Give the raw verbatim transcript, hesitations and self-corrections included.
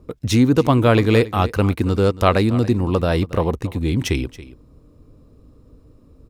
ജീവിത പങ്കാളികളെ ആക്രമിക്കുന്നത് തടയുന്നതിനുള്ളതായി പ്രവർത്തിക്കുകയും ചെയ്യും.